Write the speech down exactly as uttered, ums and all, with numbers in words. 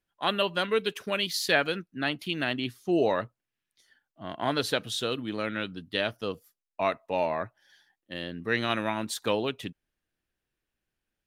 On November the twenty-seventh, nineteen ninety-four, uh, on this episode, we learn of the death of Art Barr and bring on Ron Skoler to